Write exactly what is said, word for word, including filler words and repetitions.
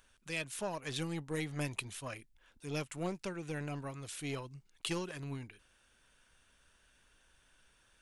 They had fought as only brave men can fight. They left one-third of their number on the field, killed and wounded.